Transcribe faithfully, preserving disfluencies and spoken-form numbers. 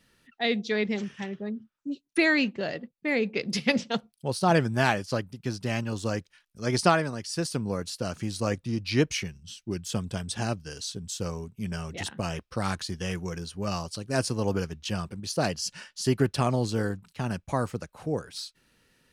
I enjoyed him kind of going, very good, very good, Daniel. Well, it's not even that. It's like, because Daniel's like, like, it's not even like System Lord stuff. He's like, the Egyptians would sometimes have this. And so, you know, yeah. just by proxy, they would as well. It's like, that's a little bit of a jump. And besides, secret tunnels are kind of par for the course.